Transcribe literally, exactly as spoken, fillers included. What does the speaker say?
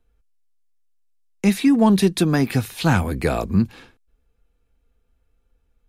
If you wanted to make a flower garden,